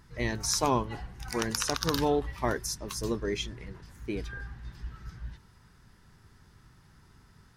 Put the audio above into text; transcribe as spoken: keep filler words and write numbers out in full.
and song were inseparable parts of celebration in theatre.